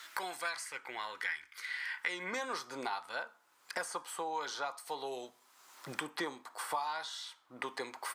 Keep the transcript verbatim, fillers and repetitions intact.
Conversa com alguém. Em menos de nada, essa pessoa já te falou do tempo que faz, do tempo que